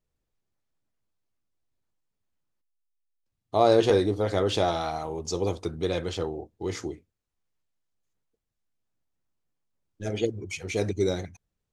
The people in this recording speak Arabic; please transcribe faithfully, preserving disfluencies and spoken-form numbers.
اه يا باشا، تجيب فراخ يا باشا وتظبطها في التتبيله يا باشا و- واشوي. لا مش قد مش مش قد كده.